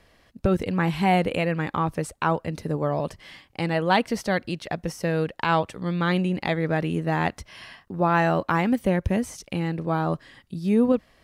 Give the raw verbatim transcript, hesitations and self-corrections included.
both in my head and in my office, out into the world. And I like to start each episode out reminding everybody that while I am a therapist and while you would